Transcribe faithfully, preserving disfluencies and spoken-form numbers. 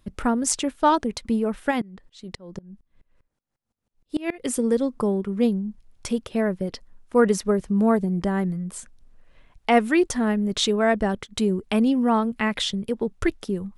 I promised your father to be your friend, she told him. Here is a little gold ring. Take care of it, for it is worth more than diamonds. Every time that you are about to do any wrong action, it will prick you,